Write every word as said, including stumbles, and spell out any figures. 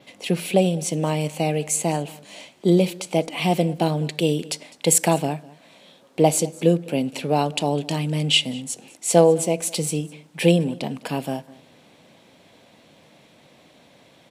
through flames in my etheric self, lift that heaven-bound gate, discover blessed blueprint throughout all dimensions, soul's ecstasy, dream would uncover.